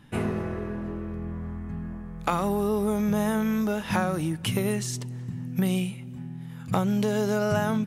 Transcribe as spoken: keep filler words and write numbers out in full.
I will remember how you kissed me under the lamp.